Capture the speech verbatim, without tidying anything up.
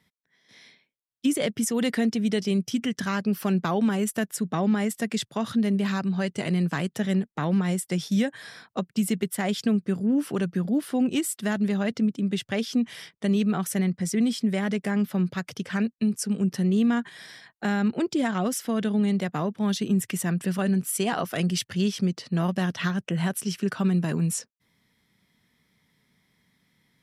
Diese Episode könnte wieder den Titel tragen von Baumeister zu Baumeister gesprochen, denn wir haben heute einen weiteren Baumeister hier. Ob diese Bezeichnung Beruf oder Berufung ist, werden wir heute mit ihm besprechen. Daneben auch seinen persönlichen Werdegang vom Praktikanten zum Unternehmer ähm, und die Herausforderungen der Baubranche insgesamt. Wir freuen uns sehr auf ein Gespräch mit Norbert Hartl. Herzlich willkommen bei uns.